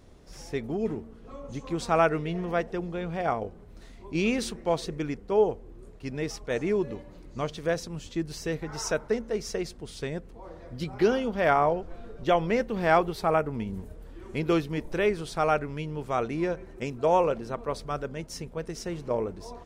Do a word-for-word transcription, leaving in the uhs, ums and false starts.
seguro de que o salário mínimo vai ter um ganho real. E isso possibilitou que nesse período nós tivéssemos tido cerca de setenta e seis por cento de ganho real, de aumento real do salário mínimo. Em dois mil e três, o salário mínimo valia, em dólares, aproximadamente cinquenta e seis dólares.